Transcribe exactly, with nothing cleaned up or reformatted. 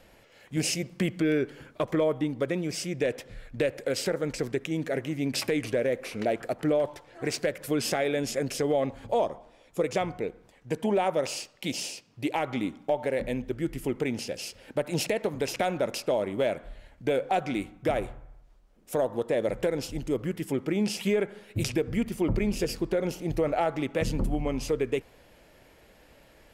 You see people applauding, but then you see that, that uh, servants of the king are giving stage direction, like applaud, respectful silence, and so on. Or, for example, the two lovers kiss, the ugly ogre and the beautiful princess. But instead of the standard story where the ugly guy, frog, whatever, turns into a beautiful prince, here is the beautiful princess who turns into an ugly peasant woman so that they